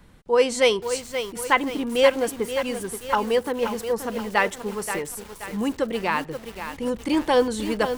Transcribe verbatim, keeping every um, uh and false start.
Oi, gente. Oi, gente. Estar em primeiro nas pesquisas aumenta a minha responsabilidade com vocês. Muito obrigada. Tenho trinta anos de vida